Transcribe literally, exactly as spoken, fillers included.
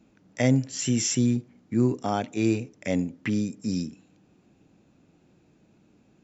N C C U R A and P E